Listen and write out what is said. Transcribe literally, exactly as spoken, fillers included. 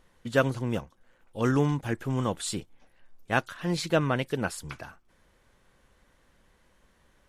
위장 성명, 언론 발표문 없이 약 한 시간 만에 끝났습니다.